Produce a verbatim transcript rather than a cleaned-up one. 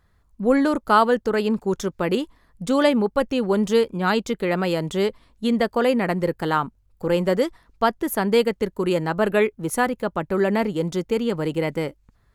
உள்ளூர் காவல்துறையின் கூற்றுப்படி, ஜூலை முப்பத்தி ஒன்று ஞாயிற்றுக்கிழமையன்று இந்த கொலை நடந்திருக்கலாம், குறைந்தது பத்து சந்தேகத்திற்குரிய நபர்கள் விசாரிக்கப்பட்டுள்ளனர் என்று தெரியவருகிறது.